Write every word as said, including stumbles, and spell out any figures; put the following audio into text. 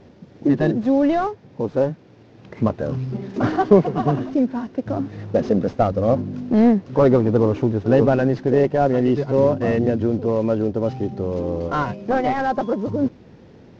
Italia... Giulio? José? Matteo. Simpatico. Beh, è sempre stato, no? Mm. Qual è che avete conosciuto? Lei va alla discoteca, mi ha visto e mi ha aggiunto, mi ha aggiunto, mi ha scritto... Ah, non è andata proprio con...